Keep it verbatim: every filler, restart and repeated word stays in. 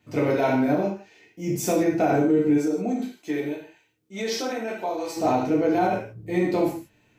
trabalhar nela e de salientar, é uma empresa muito pequena e a história na qual ele está a trabalhar é então